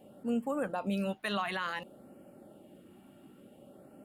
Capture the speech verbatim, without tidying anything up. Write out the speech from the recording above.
มึงพูดเหมือนแบบมีงบเป็นร้อยล้าน